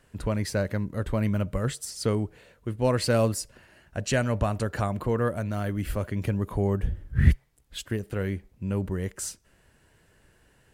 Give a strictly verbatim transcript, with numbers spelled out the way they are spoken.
twenty second or twenty minute bursts. So we've bought ourselves a general banter camcorder, and now we fucking can record straight through, no breaks.